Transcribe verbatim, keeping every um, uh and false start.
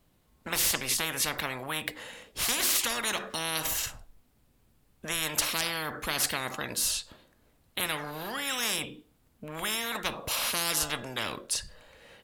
Mississippi State this upcoming week. He started off the entire press conference in a really weird but positive note.